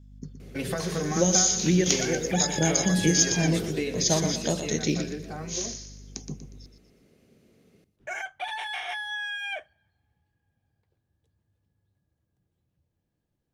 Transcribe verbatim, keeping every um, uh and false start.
In fase formata, was wir etwas brauchen, ist eine Samstagterie.